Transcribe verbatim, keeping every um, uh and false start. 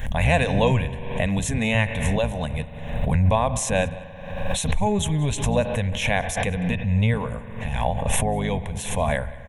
I had it loaded and was in the act of leveling it when Bob said, "Suppose we was to let them chaps get a bit nearer, Al, afore we opens fire."